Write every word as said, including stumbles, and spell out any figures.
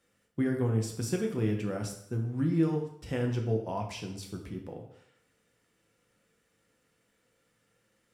We are going to specifically address the real tangible options for people.